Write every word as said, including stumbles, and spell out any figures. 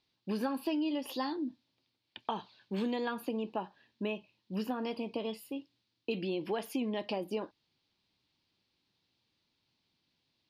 Vous enseignez le slam? Ah, vous ne l'enseignez pas, mais vous en êtes intéressé? Eh bien, voici une occasion.